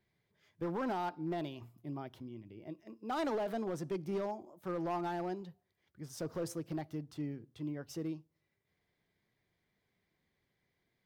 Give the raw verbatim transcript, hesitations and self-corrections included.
There were not many in my community. And nine eleven was a big deal for Long Island because it's so closely connected to, to New York City.